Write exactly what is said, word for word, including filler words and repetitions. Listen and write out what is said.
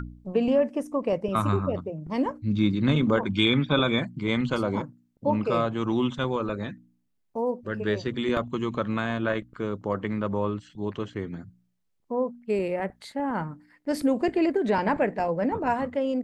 Billiard किसको कहते हैं, हाँ इसी हाँ को हाँ हाँ। कहते हैं, है ना? जी जी, नहीं बट ओ, गेम्स अलग है, गेम्स अलग है। अच्छा। ओके। उनका जो रूल्स है वो अलग है। But okay. बेसिकली आपको जो करना है लाइक पॉटिंग द बॉल्स वो तो सेम है। ओके, अच्छा। तो स्नूकर के लिए तो जाना पड़ता होगा ना हाँ बाहर हाँ। कहीं